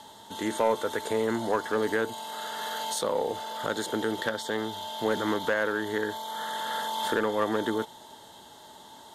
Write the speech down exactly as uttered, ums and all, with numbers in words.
default that they came worked really good. So I've just been doing testing, waiting on my battery here, figuring out what I'm going to do with